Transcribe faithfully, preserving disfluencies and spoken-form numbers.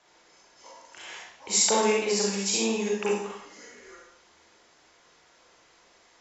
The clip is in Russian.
история изобретений ютуб